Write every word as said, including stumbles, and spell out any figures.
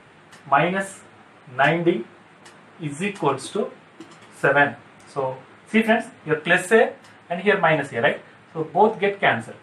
minus nine d is equals to seven. So see friends, here plus a and here minus a, right? So both get cancelled.